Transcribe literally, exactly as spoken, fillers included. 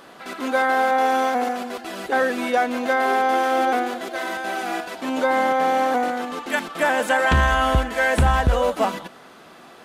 Girl, Caribbean girl, girl, girls around, girls all over.